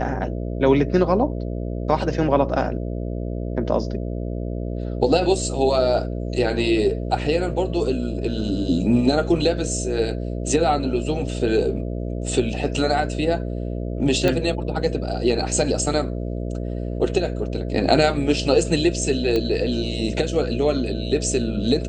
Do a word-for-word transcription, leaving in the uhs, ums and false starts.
اقل. لو الاتنين غلط فواحده فيهم غلط اقل. فهمت قصدي؟ والله بص، هو يعني احيانا برضو ال... ال... ان انا اكون لابس آه، زياده عن اللزوم في في الحته اللي انا قاعد فيها، مش شايف ان مم. هي برضو حاجه تبقى يعني احسن لي. اصل انا قلت لك قلت لك يعني انا مش ناقصني اللبس ال- ال- الكاجوال، اللي هو اللبس اللي انت